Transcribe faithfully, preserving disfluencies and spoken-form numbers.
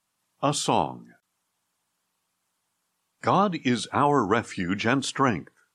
A Song. God is our refuge and strength,